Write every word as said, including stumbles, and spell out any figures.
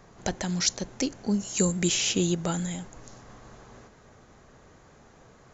потому что ты уебище ебаное